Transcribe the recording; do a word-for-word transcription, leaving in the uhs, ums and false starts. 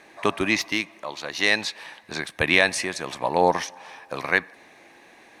sector turístic, els agents, les experiències, els valors, els reptes.